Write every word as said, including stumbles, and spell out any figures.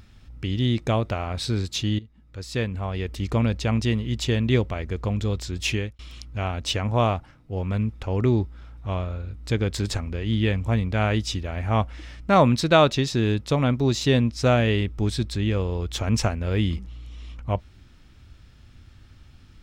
比例高达 百分之四十七，也提供了将近一千六百个工作职缺，啊，强化我们投入呃这个职场的意愿，欢迎大家一起来哈。那我们知道，其实中南部现在不是只有传产而已。